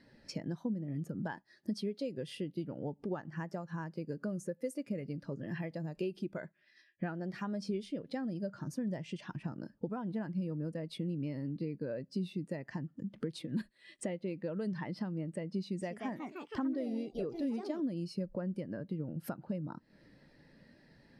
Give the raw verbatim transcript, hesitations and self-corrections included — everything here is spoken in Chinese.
钱，那后面的人怎么办？那其实这个是这种我不管他叫他这个更 sophisticated 这种投资人，还是叫他 gatekeeper， 然后呢他们其实是有这样的一个 concern 在市场上的。我不知道你这两天有没有在群里面这个继续在看，不是群了，在这个论坛上面再继续在看他们对于有对于这样的一些观点的这种反馈吗？